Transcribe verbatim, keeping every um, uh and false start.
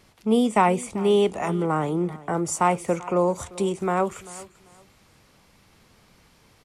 Ni ddaeth neb ymlaen am saith o'r gloch dydd Mawrth.